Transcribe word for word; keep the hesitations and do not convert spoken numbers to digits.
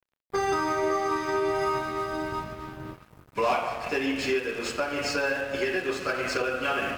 Vlak, který přijede do stanice, jede do stanice Letňany.